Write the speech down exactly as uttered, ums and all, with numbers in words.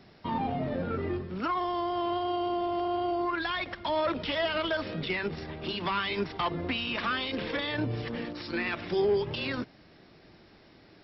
Though, like all careless gents, he winds up behind fence. Snafu is